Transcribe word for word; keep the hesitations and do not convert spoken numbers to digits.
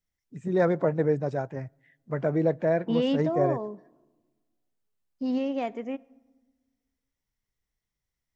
इसीलिए हमें पढ़ने भेजना चाहते हैं, बट अभी लगता है यार वो यही सही तो, कह रहे थे। यही कहते थे।